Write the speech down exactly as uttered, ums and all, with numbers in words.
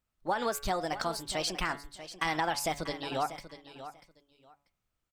One was killed in a concentration camp, and another settled in New York.